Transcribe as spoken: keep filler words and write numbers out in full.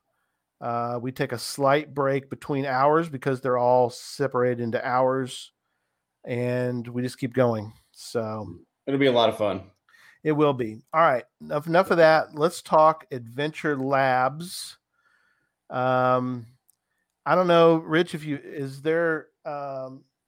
Uh, we take a slight break between hours because they're all separated into hours, and we just keep going. So it'll be a lot of fun. It will be. All right. Enough, enough of that. Let's talk Adventure Labs. Um, I don't know, Rich, if you, is there, um,